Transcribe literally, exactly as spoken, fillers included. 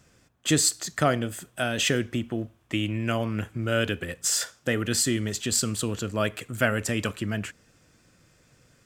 just kind of uh, showed people the non-murder bits, they would assume it's just some sort of like verite documentary.